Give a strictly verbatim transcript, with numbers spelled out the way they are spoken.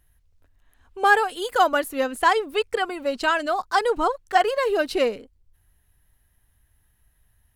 મારો e commerce વ્યવસાય વિક્રમી વેચાણનો અનુભવ કરી રહ્યો છે.